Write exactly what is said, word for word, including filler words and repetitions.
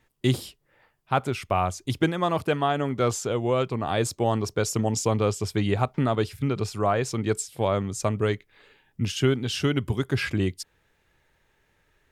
Ich hatte Spaß. Ich bin immer noch der Meinung, dass äh, World und Iceborne das beste Monster Hunter ist, das wir je hatten, aber ich finde, dass Rise und jetzt vor allem Sunbreak eine, schön, eine schöne Brücke schlägt.